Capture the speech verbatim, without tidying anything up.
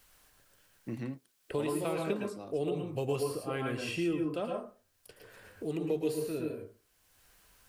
Hı hı. Tony Stark'ın onun babası aynen S H I E L D'da onun babası